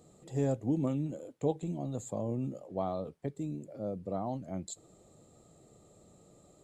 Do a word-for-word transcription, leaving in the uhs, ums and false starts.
Red-haired woman talking on the phone while petting a brown and